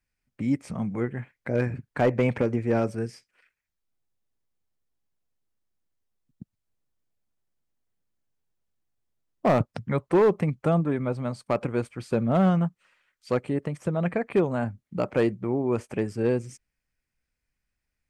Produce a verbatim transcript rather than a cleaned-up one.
Pizza, um hambúrguer. Cai, cai bem pra aliviar às vezes. Ó, eu tô tentando ir mais ou menos quatro vezes por semana. Só que tem semana que é aquilo, né? Dá pra ir duas, três vezes.